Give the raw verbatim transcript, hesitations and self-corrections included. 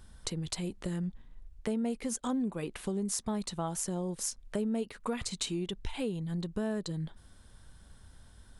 To imitate them, they make us ungrateful in spite of ourselves. They make gratitude a pain and a burden.